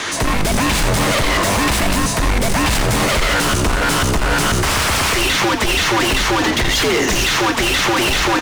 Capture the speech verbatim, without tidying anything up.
Beat for beat for beat for the deuces. Beat for beat for beat for